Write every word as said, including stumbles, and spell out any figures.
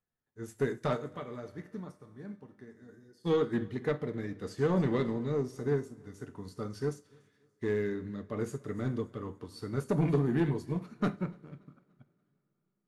Este, para las víctimas también, porque eso implica premeditación y bueno, una serie de circunstancias que me parece tremendo, pero pues en este mundo vivimos, ¿no?